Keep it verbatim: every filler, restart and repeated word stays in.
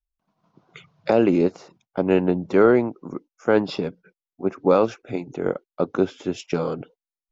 Eliot and an enduring friendship with Welsh painter Augustus John.